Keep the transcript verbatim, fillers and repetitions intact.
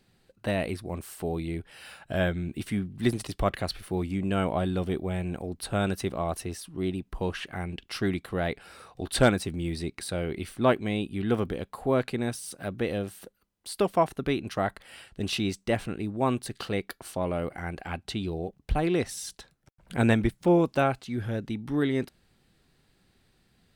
there is one for you. Um, if you listened to this podcast before, you know I love it when alternative artists really push and truly create alternative music. So if, like me, you love a bit of quirkiness, a bit of stuff off the beaten track, then she is definitely one to click, follow and add to your playlist. And then before that, you heard the brilliant